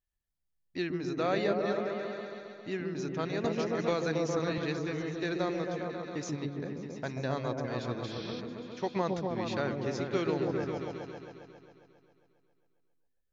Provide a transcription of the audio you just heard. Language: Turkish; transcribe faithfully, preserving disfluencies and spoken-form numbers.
Birbirimizi daha iyi anlayalım. Birbirimizi tanıyalım. Çünkü bazen insanlar jest ve mimikleri de anlatıyor. Kesinlikle. Hani ne anlatmaya çalışıyor. Çok mantıklı bir iş abi. Kesinlikle öyle olmalı.